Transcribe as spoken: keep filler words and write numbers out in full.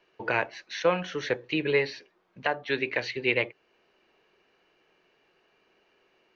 Els advocats són susceptibles d'adjudicació directa.